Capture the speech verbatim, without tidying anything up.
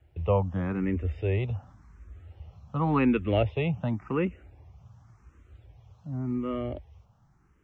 Dog down and intercede. It all ended nicely, thankfully, and uh,